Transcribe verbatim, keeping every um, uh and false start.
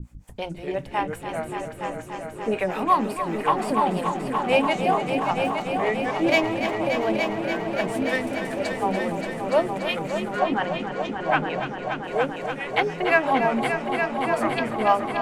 into your taxes, make your homes optimally paying it down, will take money from you and your homes